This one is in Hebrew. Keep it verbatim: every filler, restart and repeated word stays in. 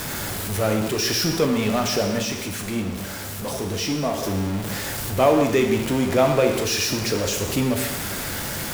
וההתאוששות המהירה שהמשק הפגין בחודשים האחרונים באו לידי ביטוי גם בהתאוששות של השווקים